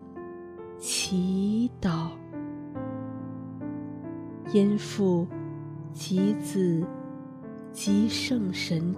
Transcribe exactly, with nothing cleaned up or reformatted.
祈祷。因父及子及圣神